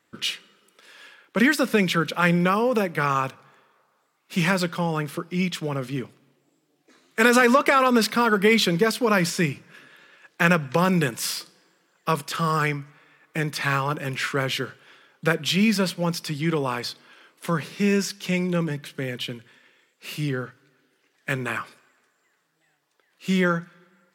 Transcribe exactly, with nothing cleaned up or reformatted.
But here's the thing, church. I know that God, he has a calling for each one of you. And as I look out on this congregation, guess what I see? An abundance of time and talent and treasure that Jesus wants to utilize for his kingdom expansion here and now. Here